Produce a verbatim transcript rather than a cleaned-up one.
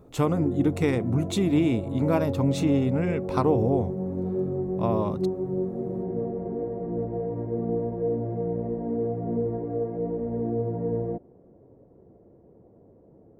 저는 이렇게 물질이 인간의 정신을 바로 어,